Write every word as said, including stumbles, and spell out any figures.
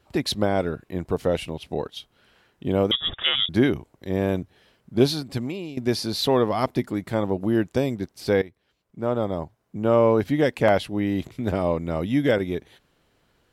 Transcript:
Tactics matter in professional sports. You know, they do. And this is, to me, this is sort of optically kind of a weird thing to say, no, no, no. No, if you got cash, we, no, no. You got to get,